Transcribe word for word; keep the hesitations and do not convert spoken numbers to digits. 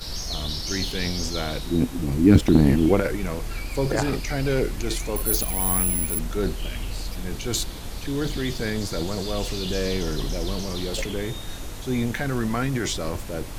um, three things that went well yesterday, and what you know, focusing, yeah. trying to just focus on the good things, and it's just two or three things that went well for the day or that went well yesterday, so you can kind of remind yourself that